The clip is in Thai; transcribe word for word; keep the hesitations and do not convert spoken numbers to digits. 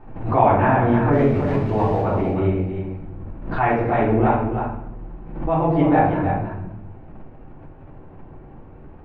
ก่อนหน้านี้ก็ยังอยู่ในตัวปกติดีใครจะไปรู้ล่ะว่าเขาคิดแบบนั้น